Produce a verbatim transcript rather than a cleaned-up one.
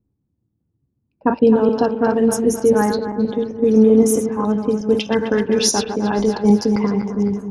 Capinota Province is divided into three municipalities which are further subdivided into cantons.